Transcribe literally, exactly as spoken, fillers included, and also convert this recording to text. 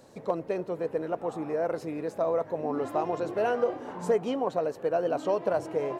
Y contentos de tener la posibilidad de recibir esta obra como lo estábamos esperando. Seguimos a la espera de las otras que